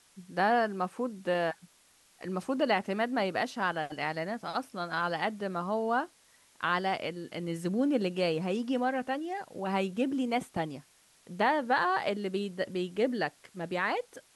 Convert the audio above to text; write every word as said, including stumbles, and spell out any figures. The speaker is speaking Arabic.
ده المفروض المفروض الاعتماد ما يبقاش على الإعلانات أصلا، على قد ما هو على ال... إن الزبون اللي جاي هيجي مرة تانية وهيجيب لي ناس تانية. ده بقى اللي بيد... بيجيب لك مبيعات